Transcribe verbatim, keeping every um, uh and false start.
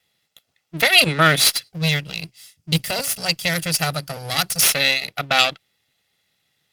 very immersed, weirdly, because like characters have like a lot to say about